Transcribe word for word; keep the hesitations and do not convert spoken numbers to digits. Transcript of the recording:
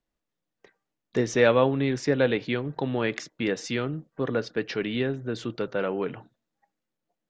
Deseaba unirse a la Legión como expiación por las fechorías de su tatarabuelo.